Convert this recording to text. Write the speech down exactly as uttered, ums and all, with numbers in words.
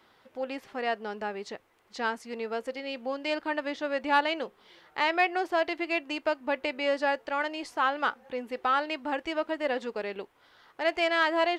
Police ફરિયાદ નોંધાવી છે। ઝાંસી યુનિવર્સિટીની બુંદેલખંડ વિશ્વવિદ્યાલયનું એમએડનું સર્ટિફિકેટ દીપક ભટ્ટે બે હજાર ત્રણની સાલમાં પ્રિન્સિપાલની ભરતી વખતે રજૂ કરેલું અને તેના આધારે